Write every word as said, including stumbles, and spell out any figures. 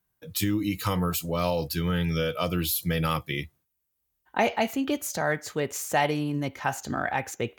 do e-commerce well doing that others may not be? I, I think it starts with setting the customer expectations.